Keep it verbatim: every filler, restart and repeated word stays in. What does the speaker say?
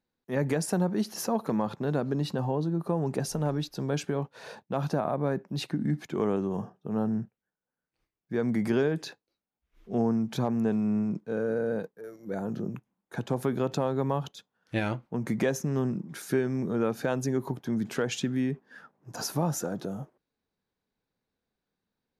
Ja, gestern habe ich das auch gemacht, ne? Da bin ich nach Hause gekommen und gestern habe ich zum Beispiel auch nach der Arbeit nicht geübt oder so, sondern wir haben gegrillt und haben einen, äh, ja, so einen Kartoffelgratin gemacht. Ja. Und gegessen und Film oder Fernsehen geguckt, irgendwie Trash-T V. Und das war's, Alter.